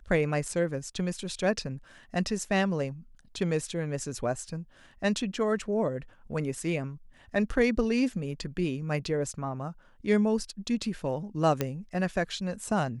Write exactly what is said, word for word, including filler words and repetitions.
Pray my service to Mister Stretton and his family, to Mister and Missus Weston, and to George Ward, when you see him, and pray believe me to be, my dearest mamma, your most dutiful, loving, and affectionate son,